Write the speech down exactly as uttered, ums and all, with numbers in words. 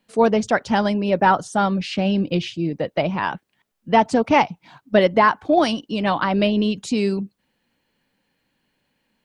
before they start telling me about some shame issue that they have. That's okay. But at that point, you know, I may need to